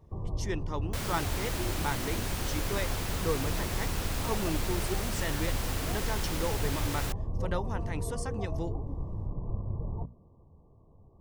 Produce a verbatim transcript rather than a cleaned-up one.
truyền thống đoàn kết, bản lĩnh, trí tuệ, đổi mới cải cách, không ngừng tu dưỡng, rèn luyện, nâng cao trình độ về mọi mặt, phấn đấu hoàn thành xuất sắc nhiệm vụ.